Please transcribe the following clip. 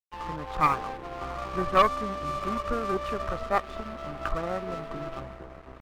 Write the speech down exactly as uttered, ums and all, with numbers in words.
in the child, resulting in deeper, richer perception and clarity and vision.